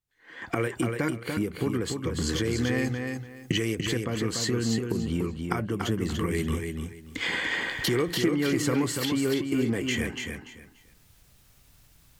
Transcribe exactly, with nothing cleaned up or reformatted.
Ale i ale tak, tak je podle stop zřejmé, že je přepadl silný oddíl a dobře vyzbrojený. Ti lotři měli samostříly i meče.